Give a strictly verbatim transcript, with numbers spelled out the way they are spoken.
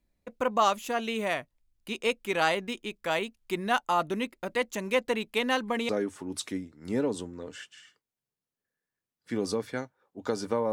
ਇਹ ਪ੍ਰਭਾਵਸ਼ਾਲੀ ਹੈ ਕਿ ਇਹ ਕਿਰਾਏ ਦੀ ਇਕਾਈ ਕਿੰਨਾ ਆਧੁਨਿਕ ਅਤੇ ਚੰਗੇ ਤਰੀਕੇ ਨਾਲ ਬਣੀ ਹੈ। Rodzaju ludzkiej nierozumności. Filozofia ukazywała